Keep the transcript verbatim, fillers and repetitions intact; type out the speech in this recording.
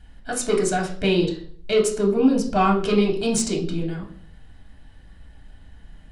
That's because I've paid. It's the woman's bargaining instinct, you know.